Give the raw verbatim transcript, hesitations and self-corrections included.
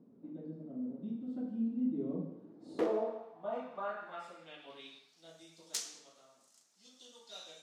Tignan nyo sa camera. Dito sa gilid yun. So, may bad muscle memory na dito kayo tumatama. Yung tunog kagad.